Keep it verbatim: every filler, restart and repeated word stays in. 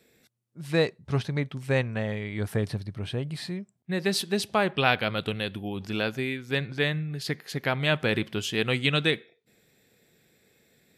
Δε, προς τιμή του δεν ε, υιοθέτησε αυτή την προσέγγιση. Ναι, δεν δε σπάει πλάκα με τον Ed Wood, δηλαδή δεν, δεν σε, σε καμία περίπτωση, ενώ γίνονται